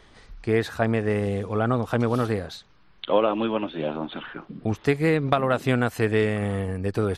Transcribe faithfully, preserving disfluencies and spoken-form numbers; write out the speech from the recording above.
que es Jaime de Olano. Don Jaime, buenos días. Hola, muy buenos días, don Sergio. ¿Usted qué valoración hace de, de todo esto?